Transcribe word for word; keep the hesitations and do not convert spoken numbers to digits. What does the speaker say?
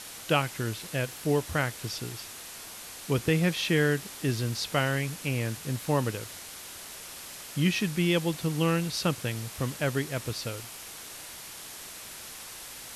doctors at four practices. What they have shared is inspiring and informative. You should be able to learn something from every episode.